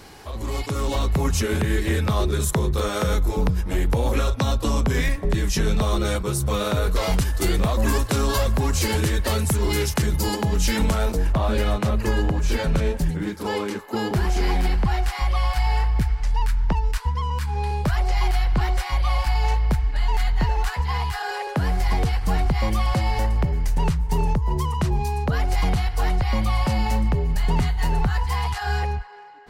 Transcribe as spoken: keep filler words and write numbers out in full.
Крутила кучері і на дискотеку, мій погляд на тобі, дівчина небезпека. Ти накрутила кучері, танцюєш під Гуччі мен, а я накручений від твоїх кучері.